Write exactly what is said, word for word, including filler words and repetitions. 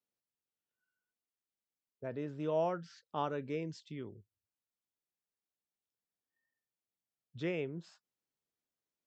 That is, the odds are against you. James,